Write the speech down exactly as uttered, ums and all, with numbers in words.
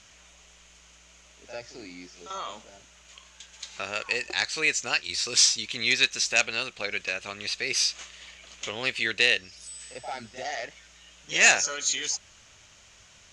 It's actually useless. Oh. Uh, it actually it's not useless. You can use it to stab another player to death on your space, but only if you're dead. If I'm dead. Yeah. yeah so it's useless.